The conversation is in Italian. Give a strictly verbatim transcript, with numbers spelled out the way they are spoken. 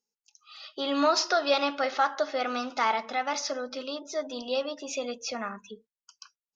Il mosto viene poi fatto fermentare attraverso l'utilizzo di lieviti selezionati.